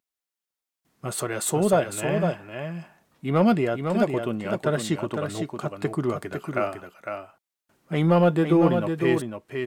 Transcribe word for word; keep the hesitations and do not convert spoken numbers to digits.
まあそりゃそうだよね。そうだよね。今までやってたことに新しいことが乗っかってくるわけだから、今まで通りのペ